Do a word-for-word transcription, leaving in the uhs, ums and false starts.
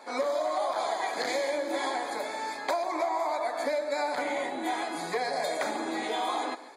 Lord, I cannot. Oh Lord, I cannot. Yeah.